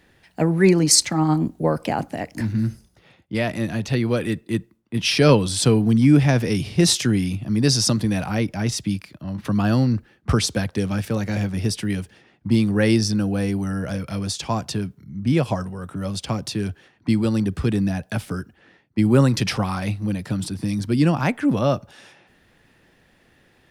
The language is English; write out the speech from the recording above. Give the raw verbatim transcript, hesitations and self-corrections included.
a really strong work ethic. Mm-hmm. Yeah, and I tell you what, it it it shows. So when you have a history, I mean, this is something that I, I speak um, from my own perspective. I feel like I have a history of being raised in a way where I, I was taught to be a hard worker. I was taught to be willing to put in that effort, be willing to try when it comes to things. But, you know, I grew up,